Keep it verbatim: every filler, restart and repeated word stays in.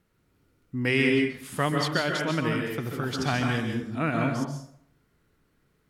made from scratch lemonade for the first time in, I don't know,